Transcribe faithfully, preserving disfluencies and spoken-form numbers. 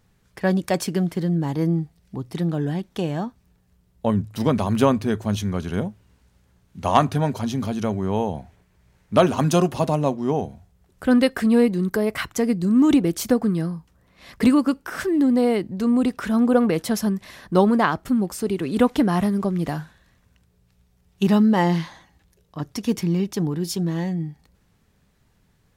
그러니까 지금 들은 말은 못 들은 걸로 할게요. 아니, 누가 남자한테 관심 가지래요? 나한테만 관심 가지라고요. 날 남자로 봐달라고요. 그런데 그녀의 눈가에 갑자기 눈물이 맺히더군요. 그리고 그 큰 눈에 눈물이 그렁그렁 맺혀선 너무나 아픈 목소리로 이렇게 말하는 겁니다. 이런 말 어떻게 들릴지 모르지만